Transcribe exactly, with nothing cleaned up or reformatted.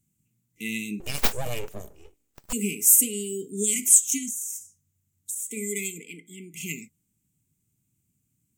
And that's what I'm talking about. Okay, so let's just start out and unpack